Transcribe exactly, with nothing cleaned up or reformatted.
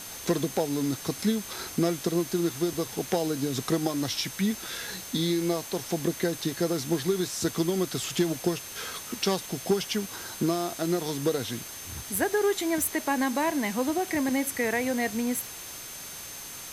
твердопаливних котлів на альтернативних видах опалення, зокрема на щепі і на торфобрикеті, яка дасть можливість зекономити суттєву частку коштів на енергозбереження. За дорученням Степана Барни, голова Кременецької районної адміністрації